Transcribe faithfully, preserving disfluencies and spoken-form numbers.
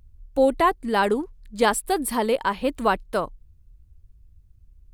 पोटात लाडू जास्तच झाले आहेत वाटतं.